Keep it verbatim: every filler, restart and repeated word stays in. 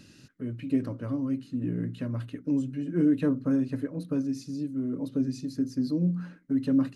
Euh, puis Gaëtan Perrin, ouais, qui, euh, qui a marqué onze buts, euh, qui a, pas- qui a fait onze passes décisives, euh, onze passes décisives cette saison, euh, qui a marqué